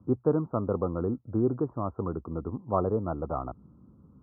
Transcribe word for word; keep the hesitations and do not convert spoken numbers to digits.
ഇത്തരം സന്ദർഭങ്ങളിൽ ദീർഘശ്വാസമെടുക്കുന്നതും വളരെ നല്ലതാണ്.